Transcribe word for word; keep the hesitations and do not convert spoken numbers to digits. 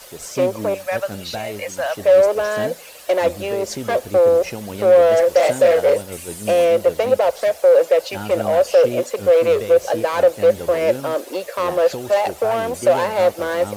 Queen Revolution is a apparel line, and I use Printful for that service. And the thing about Printful is that you can also integrate it with a lot of different um, e-commerce platforms. So I have mine